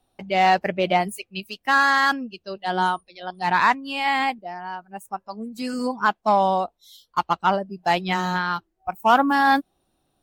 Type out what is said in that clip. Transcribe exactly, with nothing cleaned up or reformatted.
ada perbedaan signifikan gitu dalam penyelenggaraannya, dalam respon pengunjung, atau apakah lebih banyak performance